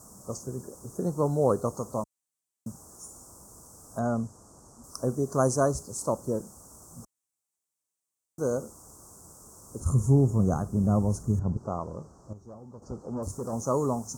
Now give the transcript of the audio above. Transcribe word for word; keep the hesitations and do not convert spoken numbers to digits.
Dat vind ik, dat vind ik wel mooi, dat dat dan... Um, even weer een klein zijstapje. Het gevoel van, ja, ik moet nou wel eens een keer gaan betalen hoor. Omdat, het, omdat je dan zo lang